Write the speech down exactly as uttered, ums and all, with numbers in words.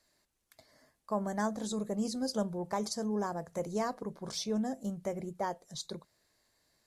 Com en altres organismes, l'embolcall cel·lular bacterià proporciona integritat estructural.